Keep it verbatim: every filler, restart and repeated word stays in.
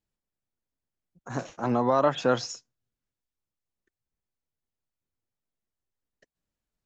انا ما بعرفش ارسم.